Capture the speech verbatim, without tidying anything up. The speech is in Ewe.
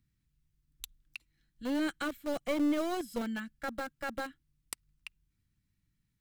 Lã afɔ enewo zɔna kabakaba.